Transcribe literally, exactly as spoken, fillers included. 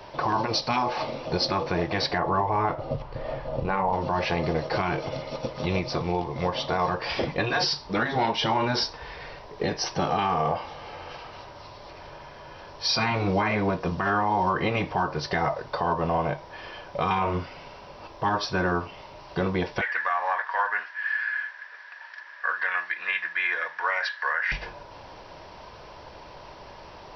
carbon stuff, the stuff that I guess got real hot. Now one brush ain't gonna cut it. You need something a little bit more stouter. And this, the reason why I'm showing this, it's the uh, same way with the barrel or any part that's got carbon on it. Um, parts that are going to be affected by a lot of carbon are going to be, need to be uh, brass brushed.